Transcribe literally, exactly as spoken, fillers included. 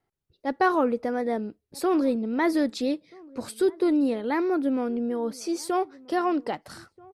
La parole est à Madame Sandrine Mazetier, pour soutenir l'amendement numéro six cent quarante-quatre.